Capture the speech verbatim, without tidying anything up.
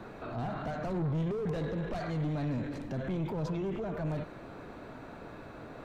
ha? Tak tahu bila dan tempatnya di mana, tapi engkau sendiri pun akan mati.